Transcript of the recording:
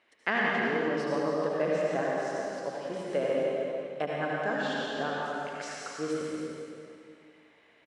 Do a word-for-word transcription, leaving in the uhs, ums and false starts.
Andrew was one of the best dancers of his day, and Natasha danced exquisitely.